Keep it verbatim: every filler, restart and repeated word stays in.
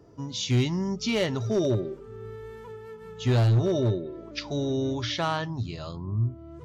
寻见户，卷雾出山营。